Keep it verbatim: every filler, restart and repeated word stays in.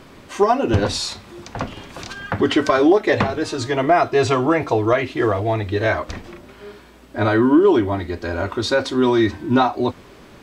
front of this, which if I look at how this is going to mount, there's a wrinkle right here I want to get out. And I really want to get that out because that's really not looking.